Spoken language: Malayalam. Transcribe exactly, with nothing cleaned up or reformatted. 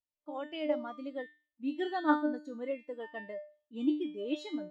കോട്ടയുടെ മതിലുകൾ വികൃതമാക്കുന്ന ചുമരെഴുത്തുകൾ കണ്ട് എനിക്ക് ദേഷ്യം വന്നു.